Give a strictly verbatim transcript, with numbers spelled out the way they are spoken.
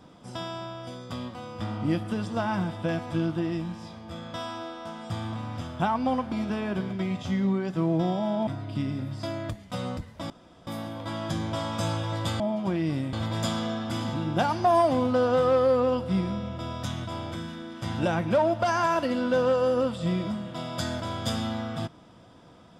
If there's life after this, I'm gonna be there to meet you with a warm kiss. And I'm gonna love you like nobody loves you.